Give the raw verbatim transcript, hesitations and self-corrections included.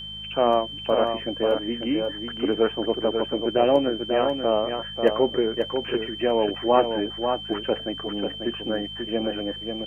parafii świętej Jadwigi, który zresztą został potem wydalony z miasta, jakoby, jakoby przeciwdziałał władzy ówczesnej komunistycznej. Wiemy, że nie wiemy,